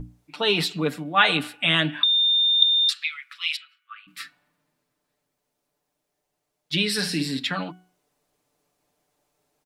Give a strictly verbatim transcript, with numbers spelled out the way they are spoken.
replaced with life and be replaced with light. Jesus is eternal.